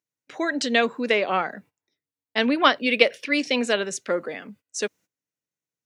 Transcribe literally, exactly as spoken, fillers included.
important to know who they are. And we want you to get three things out of this program. So